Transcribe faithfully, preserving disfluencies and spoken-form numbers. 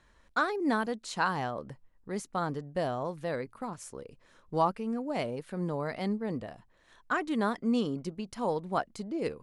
"I'm not a child," responded Belle very crossly, walking away from Nora and Brenda. "I do not need to be told what to do.